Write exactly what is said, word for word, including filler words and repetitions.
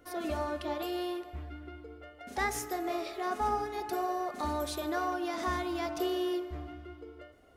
سویا کریم، دست مهربان تو آشنای هر یتیم.